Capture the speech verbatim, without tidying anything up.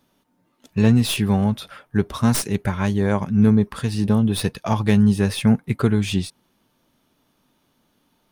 L'année suivante, le prince est par ailleurs nommé président de cette organisation écologiste.